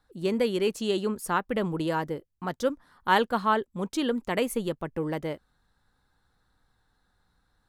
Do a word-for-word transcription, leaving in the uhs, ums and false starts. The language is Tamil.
எந்த இறைச்சியையும் சாப்பிட முடியாது மற்றும் ஆல்கஹால் முற்றிலும் தடைசெய்யப்பட்டுள்ளது.